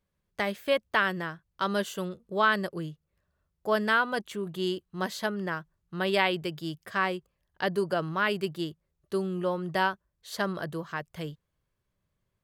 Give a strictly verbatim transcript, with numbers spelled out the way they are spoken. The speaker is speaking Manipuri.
ꯇꯥꯏꯐꯦꯠ ꯇꯥꯅ ꯑꯃꯁꯨꯡ ꯋꯥꯅ ꯎꯏ, ꯀꯣꯟꯅꯥ ꯃꯆꯨꯒꯤ ꯃꯁꯝꯅ ꯃꯌꯥꯏꯗꯒꯤ ꯈꯥꯏ ꯑꯗꯨꯒ ꯃꯥꯏꯗꯒꯤ ꯇꯨꯡꯂꯣꯝꯗ ꯁꯝ ꯑꯗꯨ ꯍꯥꯠꯊꯩ꯫